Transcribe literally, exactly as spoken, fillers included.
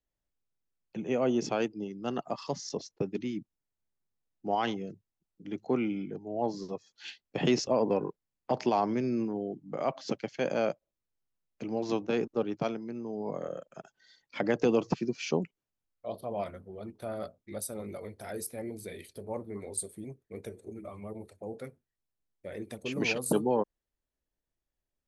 ال إيه آي يساعدني إن أنا أخصص تدريب معين لكل موظف، بحيث أقدر أطلع منه بأقصى كفاءة. الموظف ده يقدر يتعلم منه آه، حاجات تقدر تفيده في الشغل. اه طبعا. هو انت مثلا لو انت عايز تعمل زي اختبار للموظفين وانت بتقول الاعمار متفاوته، فانت كل مش مش موظف. اختبار،